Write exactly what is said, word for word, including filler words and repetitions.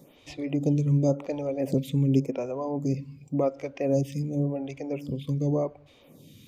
इस वीडियो के अंदर हम बात करने वाले हैं सरसों मंडी के ताज़ा भावों की। बात करते हैं रायसेन में मंडी के अंदर सरसों का भाव।